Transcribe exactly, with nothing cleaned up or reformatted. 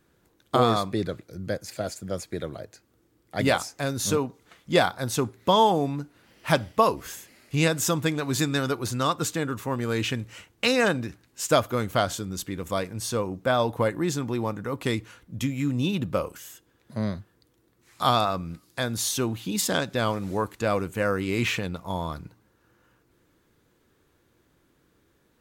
Um, speed of faster than speed of light. I yeah, guess. and so mm. yeah, and so Bohm had both. He had something that was in there that was not the standard formulation, and stuff going faster than the speed of light. And so Bell quite reasonably wondered, okay, do you need both? Mm. Um, and so he sat down and worked out a variation on